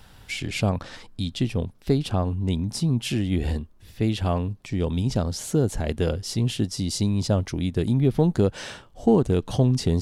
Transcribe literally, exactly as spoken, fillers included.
史上以这种非常宁静致远、非常具有冥想色彩的新世纪新印象主义的音乐风格获得空前